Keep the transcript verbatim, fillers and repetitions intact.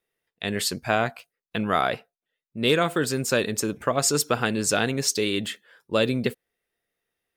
Anderson .Paak, and Rye. Nate offers insight into the process behind designing a stage, lighting different